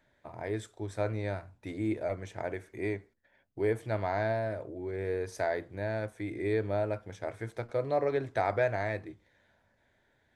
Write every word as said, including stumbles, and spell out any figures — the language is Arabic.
عايزكوا ثانية دقيقة مش عارف ايه. وقفنا معاه وساعدناه في ايه، مالك مش عارف إيه. افتكرنا الراجل تعبان عادي.